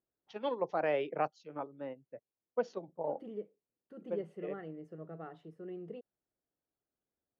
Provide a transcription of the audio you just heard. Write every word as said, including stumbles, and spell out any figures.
ceh non lo farei razionalmente. Questo è un po' Tutti gli tutti gli esseri perché umani ne sono capaci, sono intri